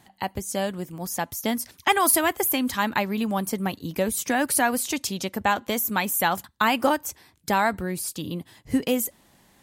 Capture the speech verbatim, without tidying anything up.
episode with more substance. And also at the same time, I really wanted my ego stroke. So I was strategic about this myself. I got Dara Brustein, who is